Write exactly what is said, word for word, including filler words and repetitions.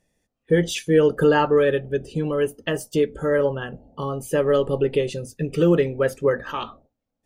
Hirschfeld collaborated with humorist S. J. Perelman on several publications, including Westward Ha!